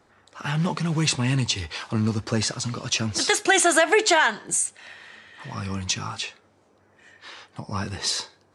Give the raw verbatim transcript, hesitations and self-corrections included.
I'm not going to waste my energy on another place that hasn't got a chance. But this place has every chance. While you're in charge. Not like this.